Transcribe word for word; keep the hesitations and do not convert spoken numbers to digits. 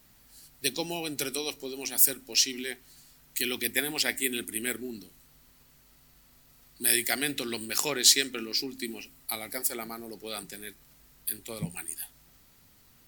de cómo entre todos podemos hacer posible que lo que tenemos aquí en el primer mundo, medicamentos los mejores, siempre los últimos, al alcance de la mano, lo puedan tener en toda la humanidad.